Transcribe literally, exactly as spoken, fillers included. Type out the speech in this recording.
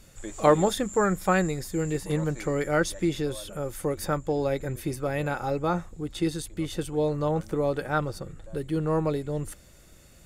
Our most important findings during this inventory are species, uh, for example, like Amphisbaena alba, which is a species well known throughout the Amazon, that you normally don't find.